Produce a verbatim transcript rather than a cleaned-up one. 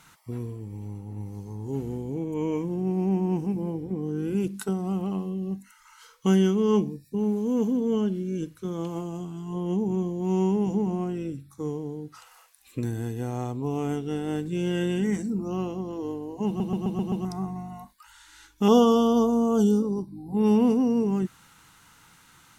Oika, oika, oika, 내야 뭐가 일로 아유